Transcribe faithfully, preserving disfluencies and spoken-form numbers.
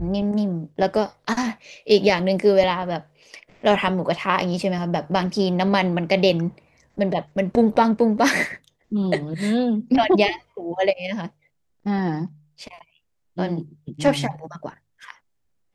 นิ่ม ๆ แล้วก็ อา อีกอย่างหนึ่ง คือเวลาแบบเราทำหมูกระทะ อย่างงี้ ใช่ไหมคะ แบบบางทีน้ำมันมันกระเด็น มันแบบมันปุ้งปั้ง ๆ อืม ตอนย่างหมู อะไรอย่างเงี้ยค่ะ อา ใช่ ตออืน ม ชอบชาบูมากกว่าค่ะ